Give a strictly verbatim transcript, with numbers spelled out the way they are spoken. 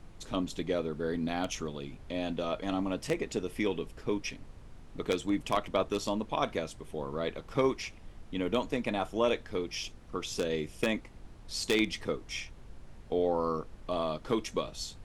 comes together very naturally, and uh, and I'm going to take it to the field of coaching, because we've talked about this on the podcast before, right? A coach, you know, don't think an athletic coach per se, think stagecoach or uh, coach bus.